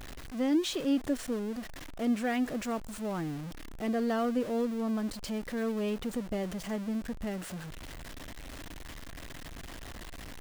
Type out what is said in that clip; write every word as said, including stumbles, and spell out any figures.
Then she ate the food and drank a drop of wine, and allowed the old woman to take her away to the bed that had been prepared for her.